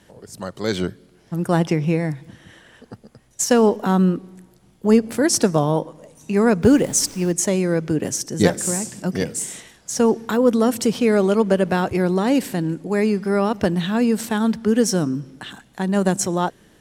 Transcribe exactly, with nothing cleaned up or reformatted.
Oh, it's my pleasure. I'm glad you're here. So, um, we first of all, you're a Buddhist. You would say you're a Buddhist. Is yes. that correct? Okay. Yes. So I would love to hear a little bit about your life and where you grew up and how you found Buddhism. I know that's a lot